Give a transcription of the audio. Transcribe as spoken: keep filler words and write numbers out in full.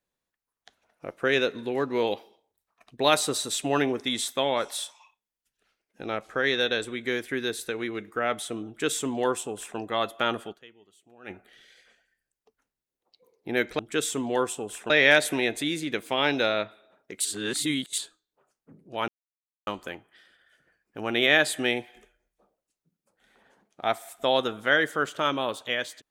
I pray that the Lord will bless us this morning with these thoughts. And I pray that as we go through this, that we would grab some, just some morsels from God's bountiful table this morning. You know, just some morsels. From, they asked me, it's easy to find a excuse why something. And when he asked me, I thought the very first time I was asked